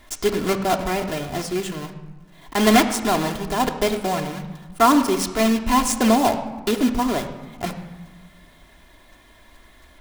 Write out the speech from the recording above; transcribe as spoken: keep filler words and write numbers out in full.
didn't look up brightly, as usual, and the next moment, without a bit of warning, Phronsie sprang past them all, even Polly, and